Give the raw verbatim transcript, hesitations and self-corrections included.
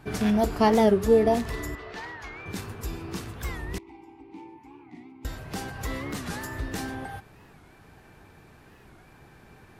ఉన్న కలర్ కూడా